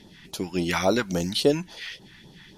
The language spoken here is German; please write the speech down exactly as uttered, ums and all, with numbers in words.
territoriale Männchen,